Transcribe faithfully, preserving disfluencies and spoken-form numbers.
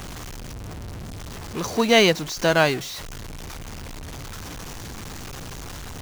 Нахуя я тут стараюсь?